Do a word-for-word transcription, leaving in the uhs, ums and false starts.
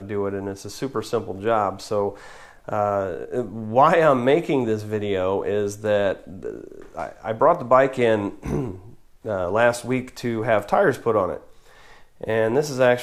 do it, and it's a super simple job. So uh, why I'm making this video is that I, I brought the bike in uh, last week to have tires put on it, and this is actually